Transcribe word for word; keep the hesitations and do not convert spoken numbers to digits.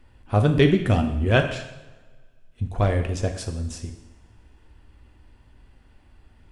"Haven't they begun yet?" inquired His Excellency.